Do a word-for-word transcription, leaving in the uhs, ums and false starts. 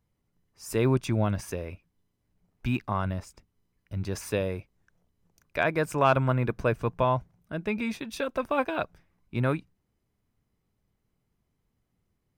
Say what you want to say. Be honest. And just say, guy gets a lot of money to play football. I think he should shut the fuck up. You know,